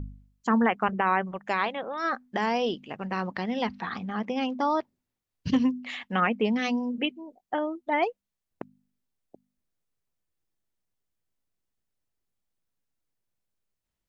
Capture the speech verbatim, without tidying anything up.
Xong lại còn đòi một cái nữa. Đây, lại còn đòi một cái nữa là phải nói tiếng Anh tốt. Nói tiếng Anh biết. Ừ, đấy.